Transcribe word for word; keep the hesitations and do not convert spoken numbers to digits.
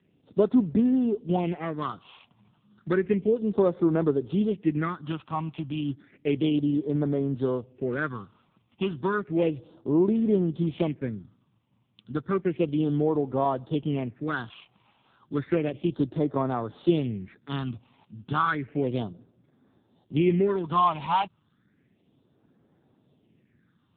but to be one of us. But it's important for us to remember that Jesus did not just come to be a baby in the manger forever. His birth was leading to something. The purpose of the immortal God taking on flesh was so that he could take on our sins and die for them. The immortal God had